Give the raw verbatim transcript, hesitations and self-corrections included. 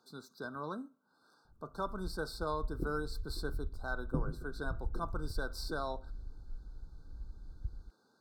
business generally, but companies that sell to very specific categories. For example, companies that sell